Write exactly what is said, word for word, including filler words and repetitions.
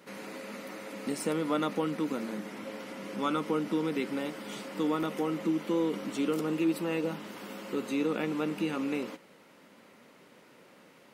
जैसे हमें one upon two करना है, वन अपॉइंट टू हमें देखना है, तो वन अपॉइंट टू तो जीरो एंड वन के बीच में आएगा, तो जीरो एंड वन की हमने